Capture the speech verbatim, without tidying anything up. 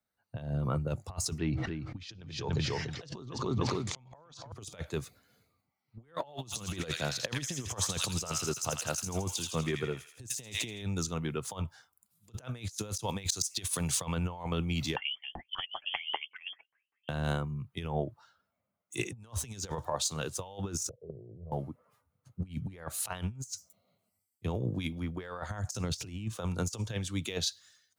um, and that possibly we shouldn't have been joking. I suppose, look, look, look, from our perspective, we're always going to be like that. Every single person that comes onto this podcast knows there's going to be a bit of piss taking, there's going to be a bit of fun, but that makes that's what makes us different from a normal media. Um, you know, it, nothing is ever personal. It's always, you know, we we are fans. You know, we we wear our hearts on our sleeve, and, and sometimes we get